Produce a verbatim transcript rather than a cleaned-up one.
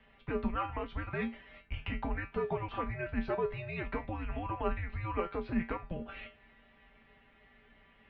es peatonal más verde y que conecta con los jardines de Sabatini, el campo del Moro, Madrid Río, la casa de campo.